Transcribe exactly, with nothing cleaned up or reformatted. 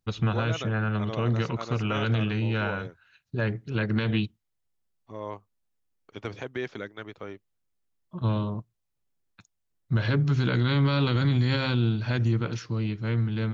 ما ولا اسمعهاش، انا يعني انا انا انا متوجه انا اكثر سمعت للاغاني عن اللي الموضوع هي يعني. الأج- الاجنبي. اه، انت بتحب ايه في الاجنبي طيب؟ اه، بحب في الاجنبي بقى الاغاني اللي هي الهاديه بقى شويه، فاهم؟ اللي هي